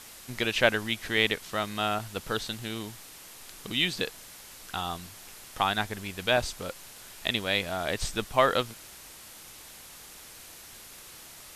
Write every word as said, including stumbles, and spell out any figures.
I'm gonna try to recreate it from uh, the person who who used it. Um, probably not gonna be the best, but anyway, uh, it's the part of